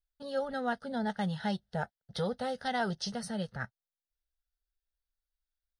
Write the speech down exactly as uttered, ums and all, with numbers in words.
専用の枠の中に入った状態から打ち出された。